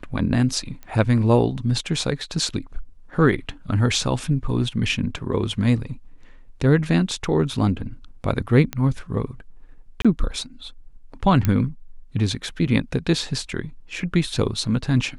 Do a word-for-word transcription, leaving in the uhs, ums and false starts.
when Nancy, having lulled Mister Sikes to sleep, hurried on her self-imposed mission to Rose Maylie, there advanced towards London, by the Great North Road, two persons, upon whom it is expedient that this history should bestow some attention.